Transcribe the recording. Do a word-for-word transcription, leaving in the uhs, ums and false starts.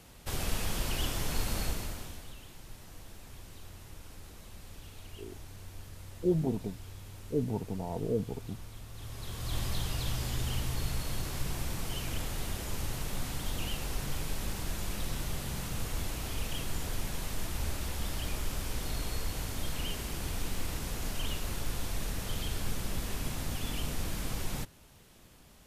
Omurdum. Omurdum abi, omurdum.